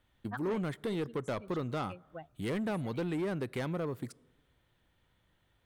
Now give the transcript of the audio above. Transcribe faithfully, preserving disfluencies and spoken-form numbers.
இவ்வளோ நஷ்டம் ஏற்பட்ட அப்புறம் தான் ஏண்டா முதல்லயே அந்த கேமராவை ஃபிக்ஸ்